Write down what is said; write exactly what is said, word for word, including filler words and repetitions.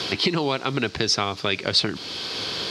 like, you know what, I'm going to piss off like a certain